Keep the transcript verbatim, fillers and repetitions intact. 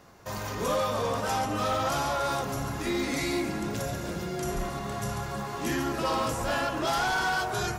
Lord, I love thee. You lost that love.